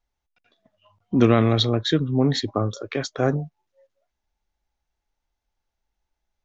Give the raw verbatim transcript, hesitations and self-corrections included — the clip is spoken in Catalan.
Durant les eleccions municipals d'aquest any.